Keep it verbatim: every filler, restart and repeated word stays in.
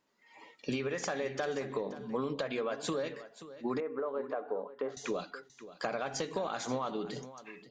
Librezale taldeko boluntario batzuek gure blogetako testuak kargatzeko asmoa dute.